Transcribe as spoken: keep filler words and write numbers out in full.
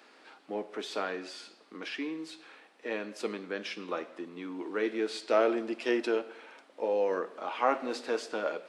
more precise machines, and some invention like the new radius dial indicator or a hardness tester, a